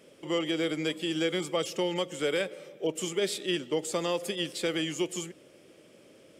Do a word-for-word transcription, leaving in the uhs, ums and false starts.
bölgelerindeki illeriniz başta olmak üzere otuz beş il, doksan altı ilçe ve yüz otuz bir